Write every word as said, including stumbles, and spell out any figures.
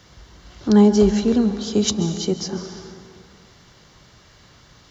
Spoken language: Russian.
найди фильм хищные птицы